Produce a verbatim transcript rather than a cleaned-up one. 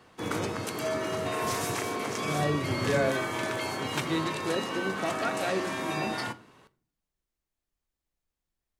Aí, já. Esse dia a gente conhece como papagaio, né?